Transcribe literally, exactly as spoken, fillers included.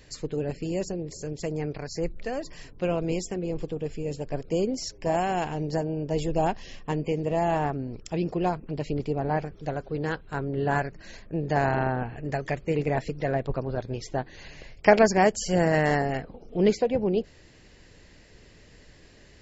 Les fotografies ens ensenyen receptes, però a més també hi ha fotografies de cartells que ens han d'ajudar a entendre, a vincular en definitiva l'art de la cuina amb l'art de, del cartell gràfic de l'època modernista. Carles Gaig, eh, una història bonica.